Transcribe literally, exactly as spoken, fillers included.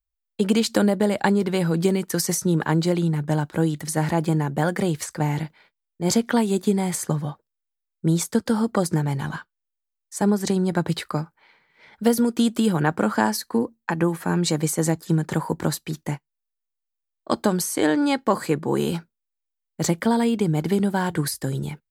I když to nebyly ani dvě hodiny, co se s ním Angelina byla projít v zahradě na Belgrave Square, neřekla jediné slovo. Místo toho poznamenala. Samozřejmě, babičko, vezmu Títýho na procházku a doufám, že vy se zatím trochu prospíte. O tom silně pochybuji, řekla Lady Medvinová důstojně.